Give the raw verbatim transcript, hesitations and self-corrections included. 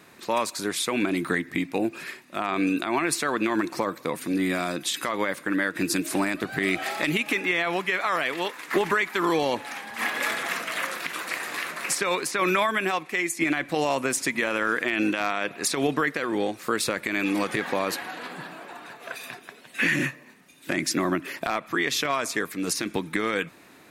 applause because there's so many great people. Um, I want to start with Norman Clark, though, from the uh, Chicago African Americans in Philanthropy. And he can, yeah, we'll give, all right, we'll, we'll break the rule. So, so Norman helped Casey and I pull all this together, and uh, so we'll break that rule for a second and let the applause. Thanks, Norman. Uh, Priya Shaw is here from The Simple Good.